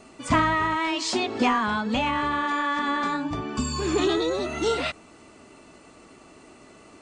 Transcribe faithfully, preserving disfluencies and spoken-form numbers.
才是漂亮。